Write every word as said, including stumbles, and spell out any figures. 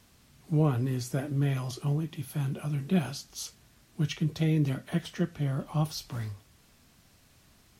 One is that males only defend other nests which contain their extra pair offspring.